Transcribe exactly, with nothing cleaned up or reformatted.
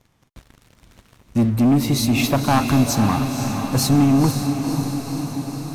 di ddunit-is yectaq aɛeqqa n ttmeṛ asmi yemmut